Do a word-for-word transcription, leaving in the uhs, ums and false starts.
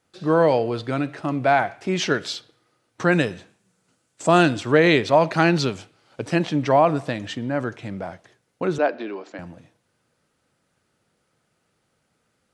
girl was going to come back. T-shirts printed, funds raised, all kinds of attention drawn to things. She never came back. What does that do to a family?